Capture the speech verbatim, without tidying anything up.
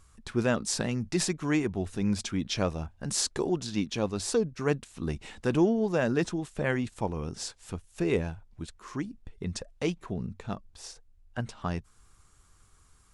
without saying disagreeable things to each other, and scolded each other so dreadfully that all their little fairy followers, for fear, would creep into acorn cups and hide.